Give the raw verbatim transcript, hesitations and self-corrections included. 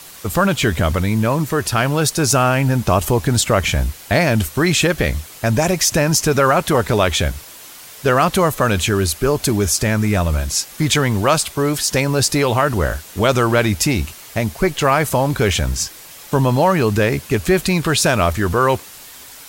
The furniture company known for timeless design and thoughtful construction and free shipping, and that extends to their outdoor collection. Their outdoor furniture is built to withstand the elements, featuring rust-proof stainless steel hardware, weather-ready teak, and quick-dry foam cushions. For Memorial Day, get fifteen percent off your Burrow